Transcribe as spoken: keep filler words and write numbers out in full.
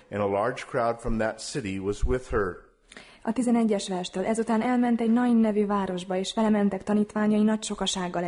and a large crowd from that city was with her. A tizenegyes verstől. Ezután elment egy Nain nevű városba, és vele mentek tanítványai nagy sokasággal